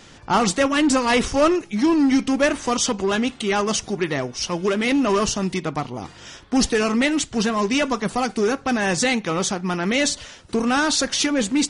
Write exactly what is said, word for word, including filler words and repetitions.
Els deu anys de l'iPhone i un youtuber força polèmic que ja el descobrireu. Segurament no heu sentit a parlar. Posteriorment ens posem al dia pel que fa a l'actualitat penedesenca, no setmana més, tornar a secció més mística